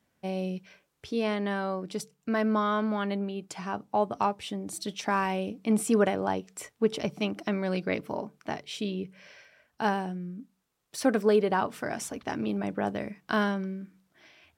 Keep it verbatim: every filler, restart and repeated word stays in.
a piano. Just my mom wanted me to have all the options to try and see what I liked, which I think I'm really grateful that she um, sort of laid it out for us like that, me and my brother. Um,